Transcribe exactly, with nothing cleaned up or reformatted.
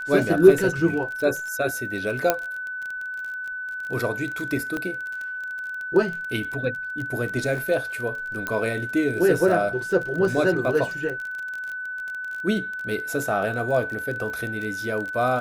Ça, ouais, c'est après, le cas ça, que je vois. Ça, ça, c'est déjà le cas. Aujourd'hui, tout est stocké. Ouais. Et il pourrait, il pourrait déjà le faire, tu vois. Donc en réalité, ouais, ça, voilà. Ça, donc ça, pour moi, pour c'est moi, ça le vrai fort. Sujet. Oui, mais ça, ça n'a rien à voir avec le fait d'entraîner les I A ou pas.